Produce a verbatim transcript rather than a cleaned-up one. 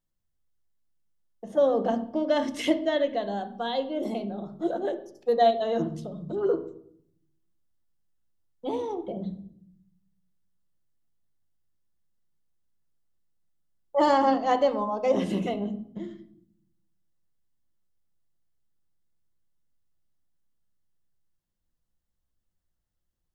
そう、学校がふたつあるから倍ぐらいの宿題の用途。ねえ、みたいな。あーあ、でもわかります、わかります。